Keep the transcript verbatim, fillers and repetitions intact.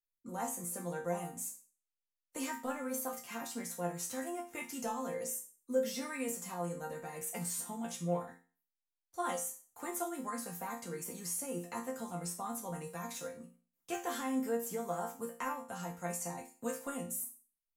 less in similar brands. They have buttery soft cashmere sweaters starting at fifty dollars, luxurious Italian leather bags, and so much more. Plus, Quince only works with factories that use safe, ethical, and responsible manufacturing. Get the high-end goods you'll love without the high price tag with Quince.